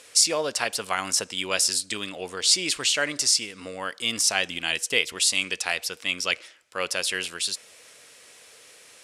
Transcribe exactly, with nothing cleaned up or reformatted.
see all the types of violence that the U S is doing overseas, we're starting to see it more inside the United States. We're seeing the types of things like protesters versus